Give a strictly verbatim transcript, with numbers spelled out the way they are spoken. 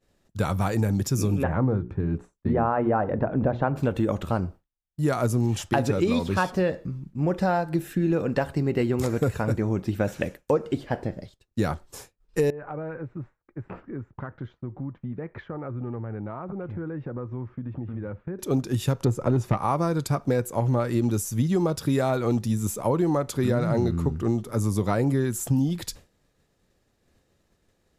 Da war in der Mitte so ein Na, Wärmepilz. Ja, ja, ja. Da, und da stand es natürlich auch dran. Ja, also später, glaube ich. Also ich hatte Muttergefühle und dachte mir, der Junge wird krank, der holt sich was weg. Und ich hatte recht. Ja, äh, aber es ist, es ist praktisch so gut wie weg schon, also nur noch meine Nase okay. natürlich, aber so fühle ich mich wieder fit. Und ich habe das alles verarbeitet, habe mir jetzt auch mal eben das Videomaterial und dieses Audiomaterial mm. angeguckt und also so reingesneakt.